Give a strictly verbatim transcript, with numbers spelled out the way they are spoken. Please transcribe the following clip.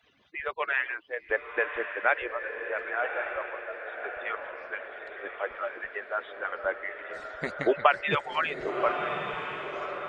con el del, del centenario, ¿no? De Villarreal, ya iba por la selección del, del español de leyendas, la verdad que un partido muy bonito, un partido.